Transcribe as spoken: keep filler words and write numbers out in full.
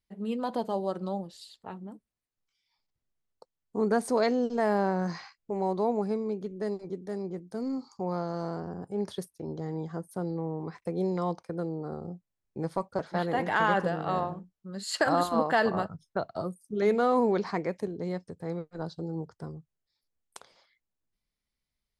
مين ما تطورناش، فاهمة؟ وده سؤال آه، وموضوع مهم جدا جدا جدا و interesting. يعني حاسة انه محتاجين نقعد كده ن- نفكر فعلا ايه محتاج الحاجات قعدة، اللي اه مش مش اه مكالمة. ف- في أصلنا والحاجات اللي هي بتتعمل عشان المجتمع.